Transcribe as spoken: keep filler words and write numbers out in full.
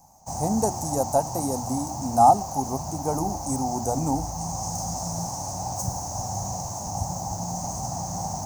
ಹೆಂಡತಿಯ ತಟ್ಟೆಯಲ್ಲಿ ನಾಲ್ಕು ರೊಟ್ಟಿಗಳು ಇರುವುದನ್ನು